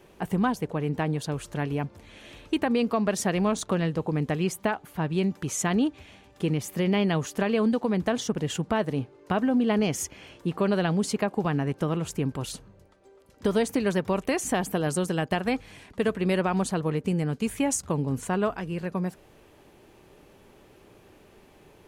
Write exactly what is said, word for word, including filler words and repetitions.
hace más de cuarenta años a Australia. Y también conversaremos con el documentalista Fabien Pisani, quien estrena en Australia un documental sobre su padre, Pablo Milanés, icono de la música cubana de todos los tiempos. Todo esto y los deportes hasta las dos de la tarde, pero primero vamos al boletín de noticias con Gonzalo Aguirre Gómez.